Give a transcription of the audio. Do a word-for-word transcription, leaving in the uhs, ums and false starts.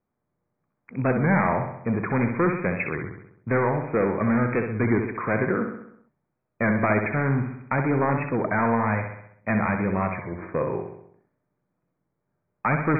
But now, in the twenty-first century, they're also America's biggest creditor, and by turns, ideological ally and ideological foe. I first